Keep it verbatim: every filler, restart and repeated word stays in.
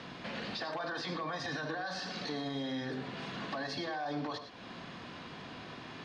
ya cuatro o cinco meses atrás eh, parecía imposible